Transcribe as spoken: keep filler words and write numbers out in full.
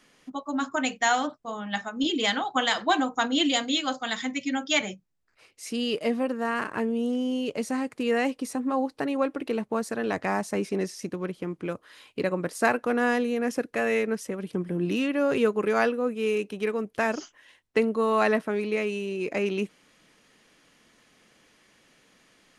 un poco más conectados con la familia, ¿no? Con la, bueno, familia, amigos, con la gente que uno quiere. Sí, es verdad. A mí esas actividades quizás me gustan igual porque las puedo hacer en la casa y si necesito, por ejemplo, ir a conversar con alguien acerca de, no sé, por ejemplo, un libro y ocurrió algo que, que quiero contar, tengo a la familia ahí, ahí lista